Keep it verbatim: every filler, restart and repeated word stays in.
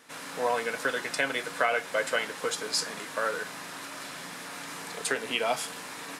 we're only going to further contaminate the product by trying to push this any farther. So I'll turn the heat off.